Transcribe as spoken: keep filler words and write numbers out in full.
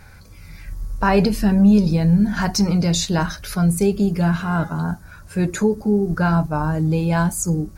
Beide Familien hatten in der Schlacht von Sekigahara für Tokugawa Ieyasu